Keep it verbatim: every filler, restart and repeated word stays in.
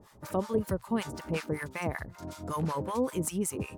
fumbling for coins to pay for your fare. Go mobile is easy.